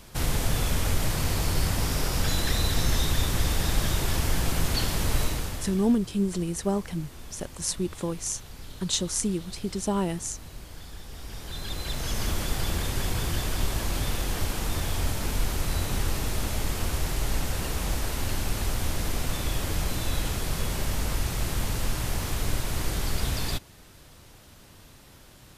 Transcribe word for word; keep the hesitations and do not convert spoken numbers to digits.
So Norman Kingsley is welcome, said the sweet voice, and shall see what he desires.